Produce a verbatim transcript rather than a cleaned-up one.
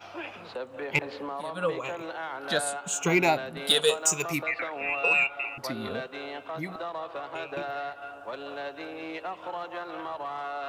give it away. Just straight up give it to the people. To you. You.